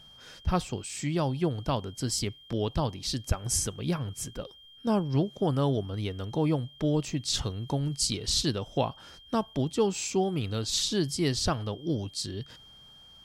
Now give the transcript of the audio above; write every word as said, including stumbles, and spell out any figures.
它所需要用到的这些波到底是长什么样子的。那如果呢，我们也能够用波去成功解释的话，那不就说明了世界上的物质